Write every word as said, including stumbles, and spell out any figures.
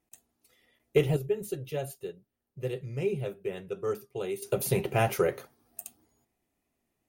It has been suggested that it may have been the birthplace of Saint Patrick.